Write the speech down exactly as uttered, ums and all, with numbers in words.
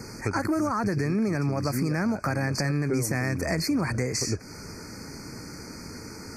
أكبر عدد من الموظفين مقارنة بسنة ألفين وأحد عشر.